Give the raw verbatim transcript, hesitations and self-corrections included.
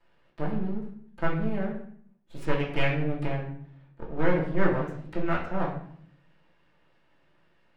Brendan, come here, she said again and again, but where the here was he could not tell.